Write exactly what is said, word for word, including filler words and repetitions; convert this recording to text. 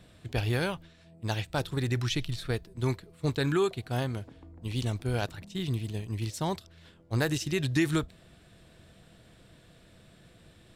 supérieure, ils n'arrivent pas à trouver les débouchés qu'ils souhaitent. Donc Fontainebleau, qui est quand même une ville un peu attractive, une ville, une ville centre, on a décidé de développer